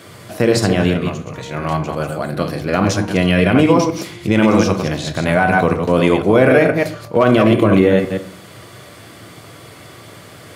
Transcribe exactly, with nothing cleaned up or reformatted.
hacer es añadirnos, porque si no, no vamos a poder jugar. Entonces, le damos aquí a añadir amigos y tenemos dos opciones, escanear por código Q R o añadir con el I D.